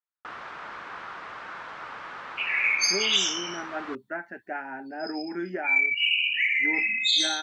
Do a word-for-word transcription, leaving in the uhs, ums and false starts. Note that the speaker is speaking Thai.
พรุ่งนี้มันวันหยุดราชการนะรู้หรือยังหยุดยา